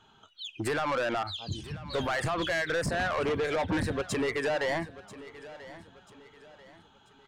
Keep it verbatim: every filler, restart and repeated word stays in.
जिला मुरैना। तो भाई साहब का एड्रेस है और ये देख लो अपने से बच्चे लेके जा रहे हैं।